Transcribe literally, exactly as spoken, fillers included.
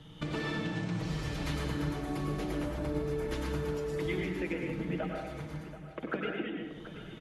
유일세계입니다.